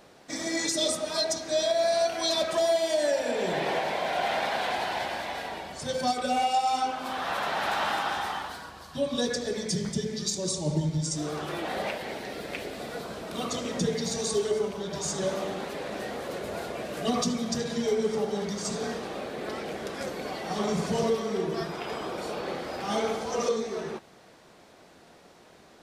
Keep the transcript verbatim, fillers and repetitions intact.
Jesus' mighty name we are praying. Say, Father, don't let anything take Jesus from me this year. Nothing will take Jesus away from me this year. Nothing will take you away from me this year. I will follow you. I will follow you.